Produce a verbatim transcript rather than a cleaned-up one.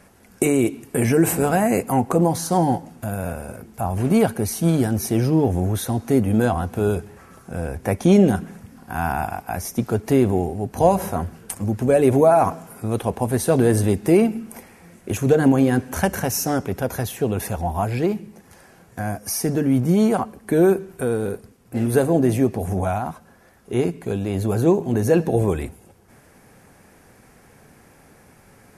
Et je le ferai en commençant euh, par vous dire que si un de ces jours vous vous sentez d'humeur un peu euh, taquine, à, à sticoter vos, vos profs, vous pouvez aller voir votre professeur de S V T, et je vous donne un moyen très très simple et très très sûr de le faire enrager, euh, c'est de lui dire que euh, nous avons des yeux pour voir et que les oiseaux ont des ailes pour voler.